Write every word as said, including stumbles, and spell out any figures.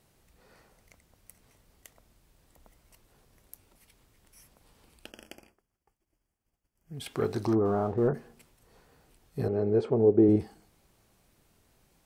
Spread the glue around here, and then this one will be